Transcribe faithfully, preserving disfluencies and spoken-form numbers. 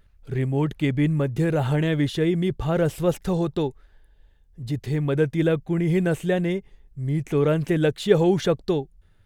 Remote केबिनमध्ये राहण्याविषयी मी फार अस्वस्थ होतो, जिथे मदतीला कुणीही नसल्याने मी चोरांचे लक्ष्य होऊ शकतो.